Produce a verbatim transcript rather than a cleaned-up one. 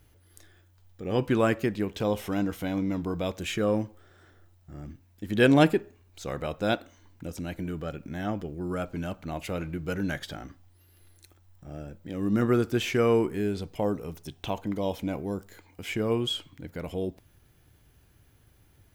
But I hope you like it. You'll tell a friend or family member about the show. Um, if you didn't like it, sorry about that. Nothing I can do about it now, but we're wrapping up, and I'll try to do better next time. Uh, you know, remember that this show is a part of the Talkin' Golf network of shows. They've got a whole